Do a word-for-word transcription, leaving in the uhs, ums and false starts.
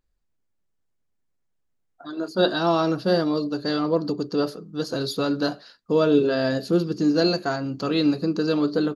انا فا... اه انا فاهم قصدك. ايوه، انا برضو كنت بف... بسأل السؤال ده. هو ال- الفلوس بتنزل لك عن طريق انك انت زي ما قلت لك